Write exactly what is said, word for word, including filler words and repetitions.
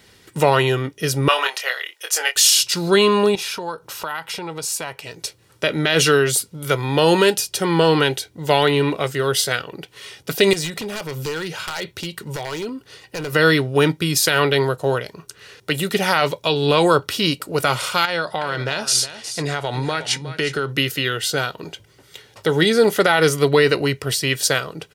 volume is momentary. It's an extremely short fraction of a second that measures the moment-to-moment volume of your sound. The thing is, you can have a very high peak volume and a very wimpy sounding recording. But you could have a lower peak with a higher R M S and have a much bigger, beefier sound. The reason for that is the way that we perceive sound.